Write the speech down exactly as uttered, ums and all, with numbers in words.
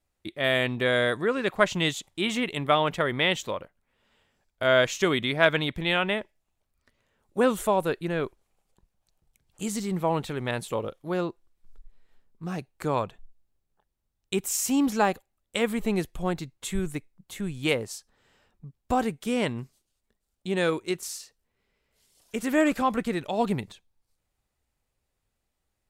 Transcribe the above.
And uh, really the question is, is it involuntary manslaughter? Uh, Stewie, do you have any opinion on that? Well, Father, you know, is it involuntary manslaughter? Well, my God. It seems like everything is pointed to the to yes. But again, you know, it's it's a very complicated argument.